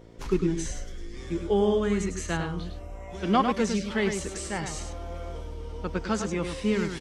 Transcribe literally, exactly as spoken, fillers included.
goodness. You always excelled, but not because you craved success, but because of your fear of